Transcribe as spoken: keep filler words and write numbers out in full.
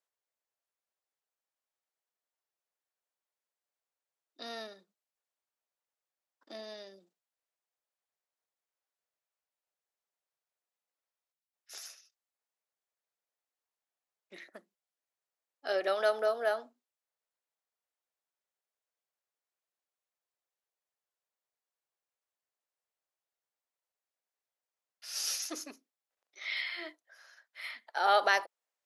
Ừm. Ừm. Ừ, đúng, đúng, đúng, đúng. Ờ, bà